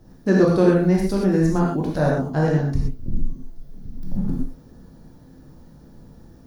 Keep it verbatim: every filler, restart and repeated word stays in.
del doctor Ernesto Ledesma Hurtado. Adelante.